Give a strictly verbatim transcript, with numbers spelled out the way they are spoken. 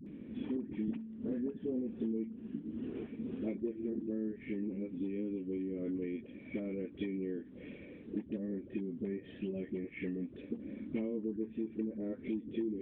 I just wanted to make a different version of the other video I made, how to tune your guitar into a bass-like instrument. However, this is going to actually tune it.